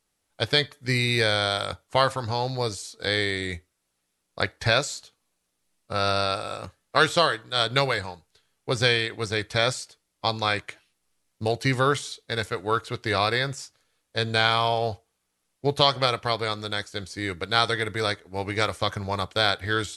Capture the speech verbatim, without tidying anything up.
I think the uh, Far From Home was a like test. Uh, or sorry, uh, No Way Home was a was a test on like multiverse and if it works with the audience. And now we'll talk about it probably on the next M C U. But now they're going to be like, well, we got to fucking one up that. Here's